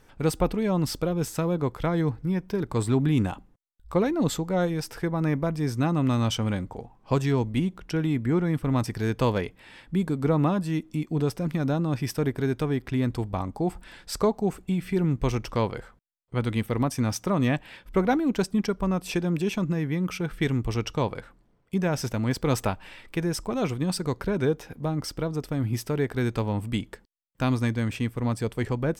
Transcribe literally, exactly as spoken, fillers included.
Rozpatruje on sprawy z całego kraju, nie tylko z Lublina. Kolejna usługa jest chyba najbardziej znaną na naszym rynku. Chodzi o B I K, czyli Biuro Informacji Kredytowej. B I K gromadzi i udostępnia dane o historii kredytowej klientów banków, skoków i firm pożyczkowych. Według informacji na stronie w programie uczestniczy ponad siedemdziesiąt największych firm pożyczkowych. Idea systemu jest prosta. Kiedy składasz wniosek o kredyt, bank sprawdza Twoją historię kredytową w B I K. Tam znajdują się informacje o Twoich obecnych